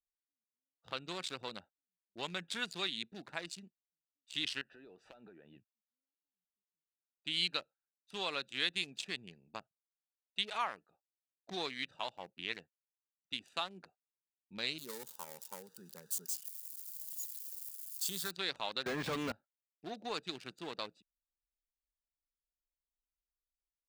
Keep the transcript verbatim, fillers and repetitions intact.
很多时候呢，我们之所以不开心，其实只有三个原因。第一个，做了决定却拧巴；第二个，过于讨好别人；第三个，没有好好对待自己。其实最好的人生呢，不过就是做到